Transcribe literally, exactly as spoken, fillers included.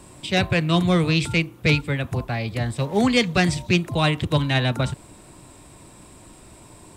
Siyempre, no more wasted paper na po tayo dyan. So, only advanced print quality pong nalabas.